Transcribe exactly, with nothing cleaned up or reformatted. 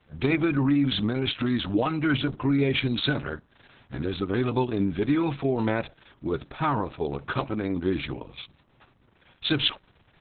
David Reeves Ministries Wonders of Creation Center, and is available in video format with powerful accompanying visuals. Subscribe.